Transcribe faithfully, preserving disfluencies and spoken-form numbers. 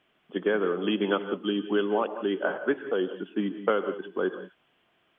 together and leading us to believe we're likely at this stage to see further displacement.